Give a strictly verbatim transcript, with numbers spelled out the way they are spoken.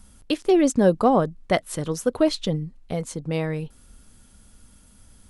"If there is no God, that settles the question," answered Mary.